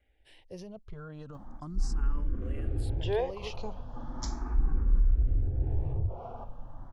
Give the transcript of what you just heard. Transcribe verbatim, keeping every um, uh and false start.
is in a period of unsound land speculation.